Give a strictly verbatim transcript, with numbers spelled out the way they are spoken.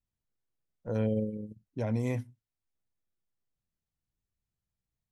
آه يعني ايه؟